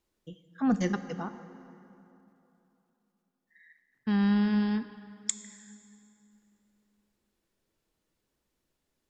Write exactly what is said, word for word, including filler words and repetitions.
한번 대답해봐. 음,